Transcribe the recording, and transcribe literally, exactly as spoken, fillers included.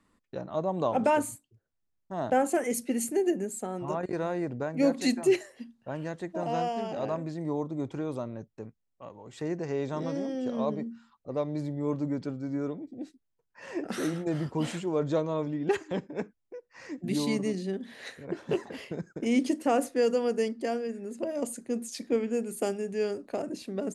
Yani adam da Ha, almış ben demek ki. Ha. ben sen esprisine dedin sandım. Hayır hayır, ben Yok, gerçekten ciddi. ben gerçekten zannettim ki adam Aa, bizim yoğurdu götürüyor zannettim. Abi, o şeyi de heyecanla diyorum ki abi hmm. adam bizim yoğurdu götürdü diyorum. Şeyinle bir koşuşu var canavliyle. Bir şey Yoğurdu. diyeceğim. İyi ki ters bir adama denk gelmediniz. Bayağı sıkıntı çıkabilirdi. Sen ne diyorsun kardeşim, ben